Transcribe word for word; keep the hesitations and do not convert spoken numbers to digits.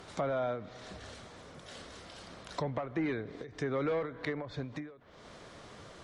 para compartir este dolor que hemos sentido.